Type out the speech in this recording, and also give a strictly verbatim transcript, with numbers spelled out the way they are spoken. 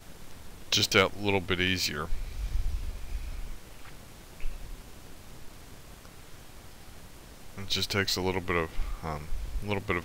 just that little bit easier. It just takes a little bit of um, a little bit of